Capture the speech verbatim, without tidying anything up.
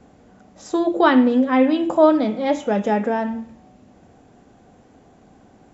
Su Guaning Irene Khong and S Rajendran